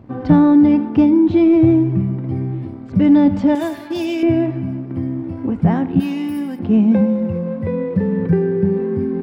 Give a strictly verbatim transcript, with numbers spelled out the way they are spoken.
tonic and gin. It's been a tough year without you again.